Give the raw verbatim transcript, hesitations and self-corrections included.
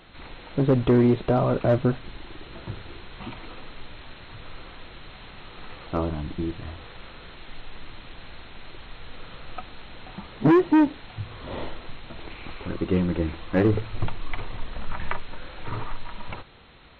It was the dirtiest ballot ever. Saw it on eBay. Start the game again. Ready?